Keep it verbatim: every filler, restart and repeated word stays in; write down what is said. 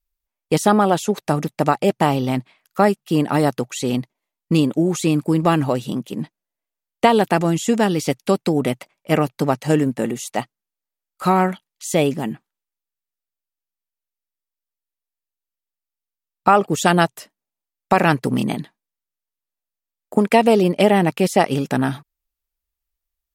ja samalla suhtauduttava epäillen kaikkiin ajatuksiin, niin uusiin kuin vanhoihinkin. Tällä tavoin syvälliset totuudet erottuvat hölynpölystä. Carl Sagan. Alkusanat. Parantuminen. Kun kävelin eräänä kesäiltana